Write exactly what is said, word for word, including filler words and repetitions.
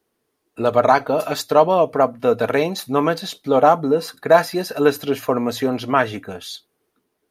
La barraca es troba a prop de terrenys només explorables gràcies a les transformacions màgiques.